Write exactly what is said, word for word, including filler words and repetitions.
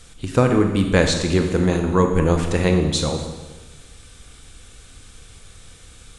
He thought it would be best to give the man rope enough to hang himself.